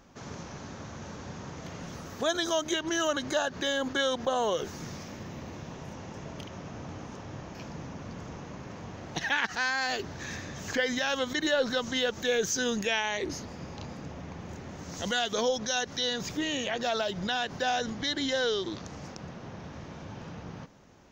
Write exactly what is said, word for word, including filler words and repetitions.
When they gonna get me on the goddamn billboard? Crazy Ivan video is gonna be up there soon, guys. I'm gonna have the whole goddamn screen. I got like nine thousand videos.